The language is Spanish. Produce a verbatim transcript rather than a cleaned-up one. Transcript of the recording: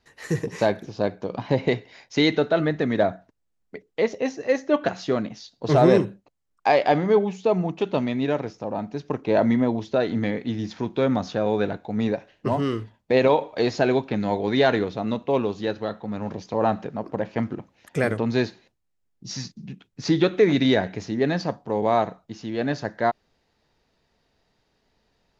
Exacto, exacto. Sí, totalmente, mira, es, es, es de ocasiones. O sea, a Ujú, ver, a, a mí me gusta mucho también ir a restaurantes porque a mí me gusta y, me, y disfruto demasiado de la comida, ¿no? ujú, Pero es algo que no hago diario, o sea, no todos los días voy a comer a un restaurante, ¿no? Por ejemplo. claro. Entonces, si, si yo te diría que si vienes a probar y si vienes acá